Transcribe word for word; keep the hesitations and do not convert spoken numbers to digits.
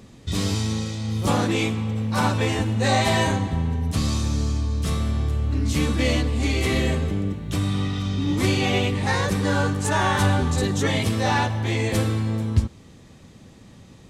Funny, I've been there, and you've been here. We ain't had no time to drink that beer.